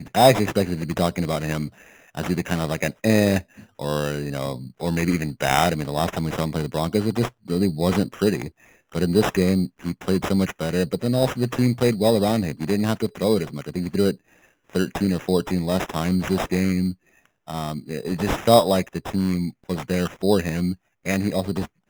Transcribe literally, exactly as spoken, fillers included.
I actually expected to be talking about him as either kind of like an eh, or, you know, or maybe even bad. I mean, the last time we saw him play the Broncos, it just really wasn't pretty. But in this game, he played so much better. But then also the team played well around him. He didn't have to throw it as much. I think he threw it thirteen or fourteen less times this game. Um, it, it just felt like the team was there for him, and he also just